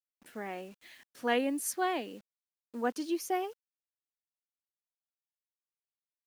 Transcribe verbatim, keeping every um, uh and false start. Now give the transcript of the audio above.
Pray, play and sway. What did you say?